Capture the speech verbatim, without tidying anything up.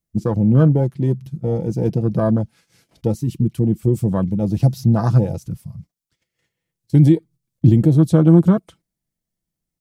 die auch in Nürnberg lebt, äh, als ältere Dame, dass ich mit Toni Pföhl verwandt bin. Also ich habe es nachher erst erfahren. Sind Sie linker Sozialdemokrat?